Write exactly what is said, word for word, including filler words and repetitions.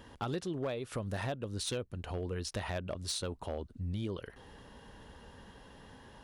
A little way from the head of the serpent holder is the head of the so-called kneeler.